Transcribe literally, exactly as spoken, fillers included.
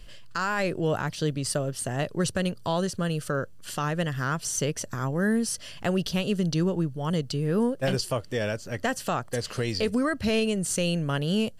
I will actually be so upset. We're spending all this money for five and a half, six hours, and we can't even do what we want to do. That and is fucked. Yeah, that's like, that's fucked. That's crazy. If we were paying insane money,